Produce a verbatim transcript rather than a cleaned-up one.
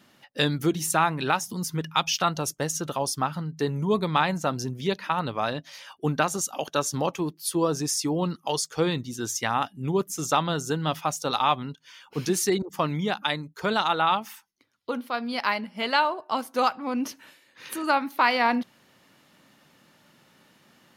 ähm, würde ich sagen, lasst uns mit Abstand das Beste draus machen, denn nur gemeinsam sind wir Karneval. Und das ist auch das Motto zur Session aus Köln dieses Jahr. Nur zusammen sind wir fast all Abend. Und deswegen von mir ein Köller Alaf. Und von mir ein Hello aus Dortmund. Zusammen feiern.